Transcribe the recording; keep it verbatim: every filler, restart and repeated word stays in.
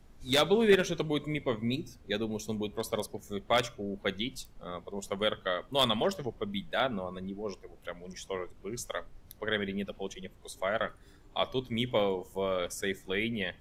Я был уверен, что это будет мипа в мид. Я думал, что он будет просто распуфывать пачку, уходить. Потому что Верка, ну, она может его побить, да, но она не может его прям уничтожить быстро. По крайней мере, не до получения фокус-файра. А тут мипа в сейф-лейне.